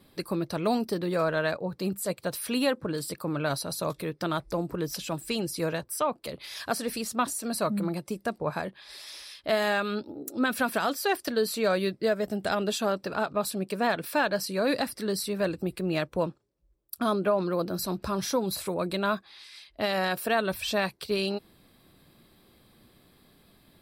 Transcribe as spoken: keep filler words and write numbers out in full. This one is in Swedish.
det kommer ta lång tid att göra det och det är inte säkert att fler poliser kommer lösa saker utan att de poliser som finns gör rätt saker. Alltså det finns massor med saker mm. man kan titta på här. Um, men framförallt så efterlyser jag ju, jag vet inte, Anders sa att det var så mycket välfärd, alltså jag efterlyser ju väldigt mycket mer på andra områden som pensionsfrågorna, eh, föräldraförsäkring.